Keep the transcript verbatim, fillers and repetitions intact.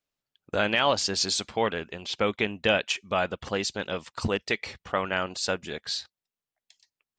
The analysis is supported in spoken Dutch by the placement of clitic pronoun subjects.